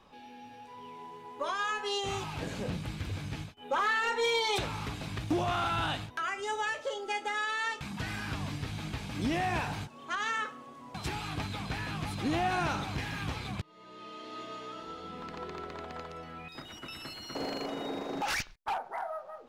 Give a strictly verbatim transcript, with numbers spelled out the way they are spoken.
Bobby! Bobby! What? Are you walking the dog? Yeah! Huh? Yeah!